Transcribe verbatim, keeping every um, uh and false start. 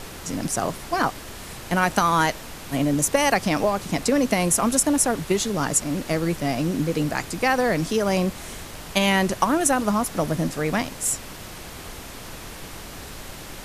himself well. And I thought, laying in this bed, I can't walk, I can't do anything, so I'm just going to start visualizing everything, knitting back together and healing. And I was out of the hospital within three weeks.